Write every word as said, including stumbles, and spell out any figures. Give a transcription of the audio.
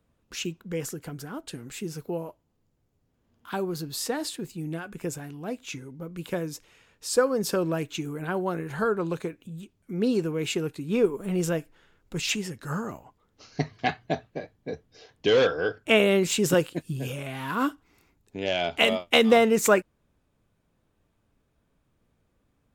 she basically comes out to him. She's like, well, I was obsessed with you not because I liked you, but because so-and-so liked you, and I wanted her to look at me the way she looked at you. And he's like, but she's a girl. Duh. And she's like, yeah. Yeah. And uh, and then it's like,